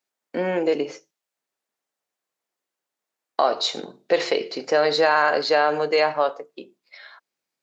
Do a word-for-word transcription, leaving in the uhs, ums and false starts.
Hum, delícia. Ótimo, perfeito. Então já já mudei a rota aqui.